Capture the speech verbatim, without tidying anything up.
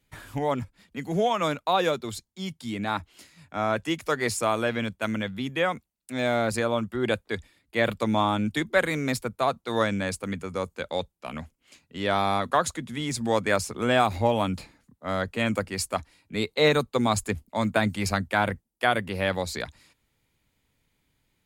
huono, niin kuin huonoin ajoitus ikinä. TikTokissa on levinnyt tämmöinen video. Siellä on pyydetty kertomaan typerimmistä tatuoinneista, mitä te olette ottanut. Ja kaksikymmentäviisivuotias Lea Holland Kentuckista, niin ehdottomasti on tämän kisan kär, kärkihevosia.